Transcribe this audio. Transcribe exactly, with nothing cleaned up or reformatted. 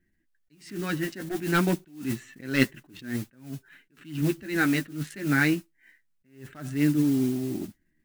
Ensinou a gente a bobinar motores elétricos, né? Então, eu fiz muito treinamento no Senai, eh, fazendo